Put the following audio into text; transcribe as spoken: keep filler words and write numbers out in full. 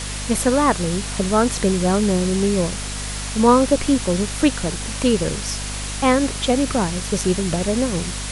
Mister Ladley had once been well known in New York among the people who frequent the theaters, and Jenny Brice was even better known